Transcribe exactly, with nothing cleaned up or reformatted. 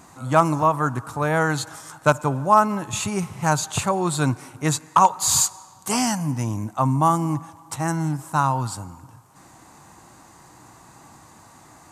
young lover declares that the one she has chosen is outstanding among ten thousand.